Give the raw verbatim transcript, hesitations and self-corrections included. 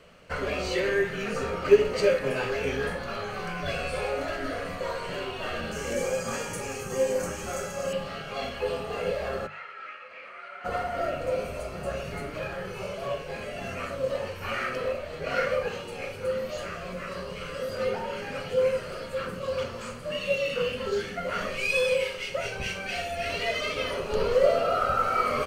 Sure, he's a good juggler out here.